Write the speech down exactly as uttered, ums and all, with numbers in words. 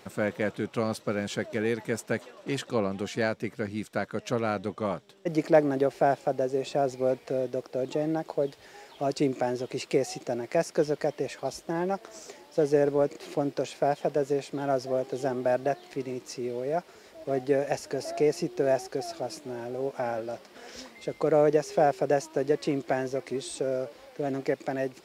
A felkeltő transzparensekkel érkeztek, és kalandos játékra hívták a családokat. Egyik legnagyobb felfedezés az volt doktor Jane-nek, hogy a csimpánzok is készítenek eszközöket és használnak. Ez azért volt fontos felfedezés, mert az volt az ember definíciója, hogy eszközkészítő, eszközhasználó állat. És akkor, ahogy ezt felfedezte, hogy a csimpánzok is tulajdonképpen egy